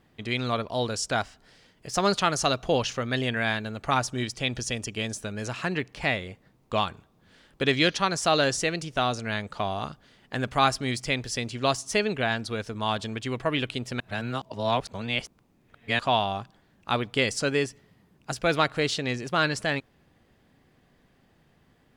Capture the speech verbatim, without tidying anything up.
you're doing a lot of older stuff. If someone's trying to sell a Porsche for a million rand and the price moves ten percent against them, there's one hundred K gone. But if you're trying to sell a seventy thousand rand car and the price moves ten percent, you've lost seven grand's worth of margin, but you were probably looking to make a car, I would guess. So there's, I suppose my question is, is my understanding